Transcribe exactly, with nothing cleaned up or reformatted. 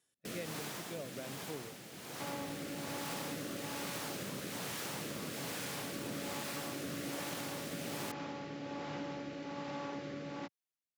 Again, the little girl ran forward.